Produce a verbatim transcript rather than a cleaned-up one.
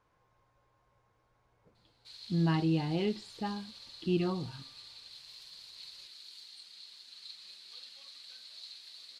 María Elsa Quiroga.